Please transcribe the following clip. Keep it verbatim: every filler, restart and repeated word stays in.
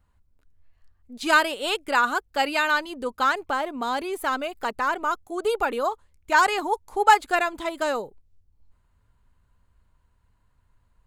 જ્યારે એક ગ્રાહક કરિયાણાની દુકાન પર મારી સામે કતારમાં કૂદી પડ્યો ત્યારે હું ખૂબ જ ગરમ થઈ ગયો.